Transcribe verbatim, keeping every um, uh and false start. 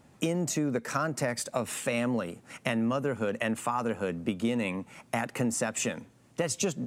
into the context of family and motherhood and fatherhood beginning at conception. That's just